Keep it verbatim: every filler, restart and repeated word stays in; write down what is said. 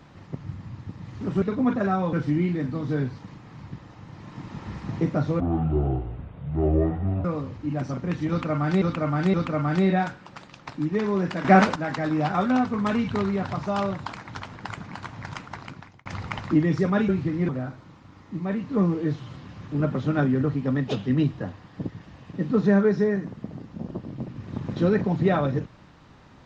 Perfecto, ¿cómo está el lado civil entonces? Estas obras y las aprecio de otra manera, de otra manera, de otra manera, y debo destacar la calidad. Hablaba con Marito días pasados y le decía, Marito, ingeniero, y Marito es una persona biológicamente optimista. Entonces a veces yo desconfiaba.